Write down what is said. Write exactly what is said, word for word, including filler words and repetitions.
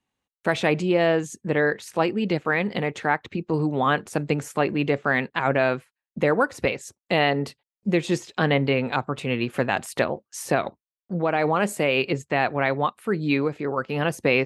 fresh ideas that are slightly different and attract people who want something slightly different out of their workspace. And there's just unending opportunity for that still. So what I want to say is that what I want for you, if you're working on a space,